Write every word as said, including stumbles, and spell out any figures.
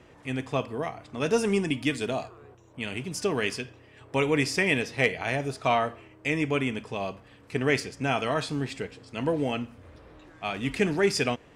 in the club garage. Now, that doesn't mean that he gives it up. You know, he can still race it. But what he's saying is, hey, I have this car. Anybody in the club can race this. Now, there are some restrictions. Number one, uh, you can race it on